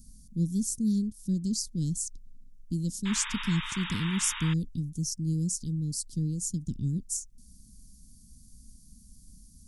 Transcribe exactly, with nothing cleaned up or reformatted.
Will this land furthest west be the first to capture the inner spirit of this newest and most curious of the arts?